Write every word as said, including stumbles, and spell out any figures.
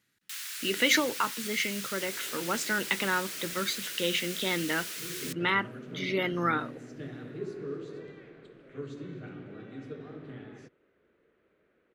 The official opposition critic for Western Economic Diversification Canada is Matt Genreau.